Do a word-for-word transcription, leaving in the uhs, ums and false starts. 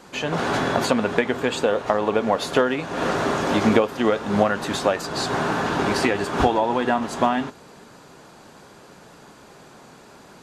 On some of the bigger fish that are a little bit more sturdy, you can go through it in one or two slices. You can see I just pulled all the way down the spine.